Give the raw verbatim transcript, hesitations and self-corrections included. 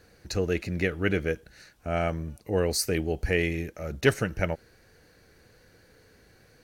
until they can get rid of it, um, or else they will pay a different penalty.